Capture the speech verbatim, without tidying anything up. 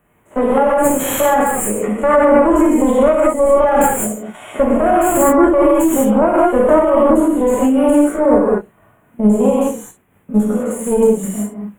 Собралось счастье, которое будет зажжено за ясно, когда я смогу дарить любовь, которая будет рассеять кровь. Надеюсь, мы скоро встретимся.